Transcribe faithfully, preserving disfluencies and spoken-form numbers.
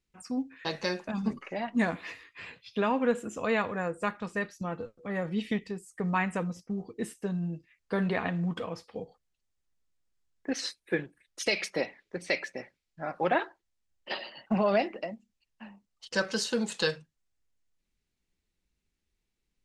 zu. Danke. Ähm, okay. Ja, ich glaube, das ist euer, oder sagt doch selbst mal, euer wievieltes gemeinsames Buch ist denn Gönn dir einen Mutausbruch? Das fünfte, sechste, das sechste, ja, oder? Moment. Ich glaube, das fünfte.